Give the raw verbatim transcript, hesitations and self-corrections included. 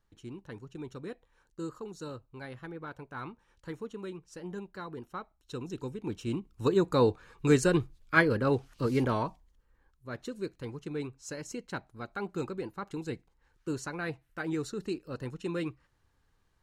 chín Thành phố Hồ Chí Minh cho biết, từ không giờ ngày hai mươi ba tháng tám, Thành phố Hồ Chí Minh sẽ nâng cao biện pháp chống dịch covid mười chín với yêu cầu người dân ai ở đâu ở yên đó. Và trước việc Thành phố Hồ Chí Minh sẽ siết chặt và tăng cường các biện pháp chống dịch, từ sáng nay tại nhiều siêu thị ở Thành phố Hồ Chí Minh